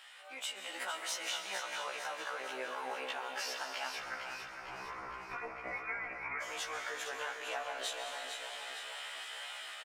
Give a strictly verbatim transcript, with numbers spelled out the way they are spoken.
You're tuned to the conversation here on Hawaii Public Radio, Hawaii Talks. I'm Catherine Murphy. These workers would not be out on the street.